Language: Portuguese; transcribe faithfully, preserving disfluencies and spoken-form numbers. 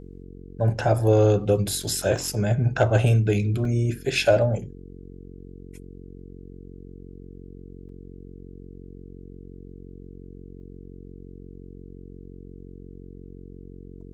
não estava dando sucesso, né? Não estava rendendo e fecharam ele.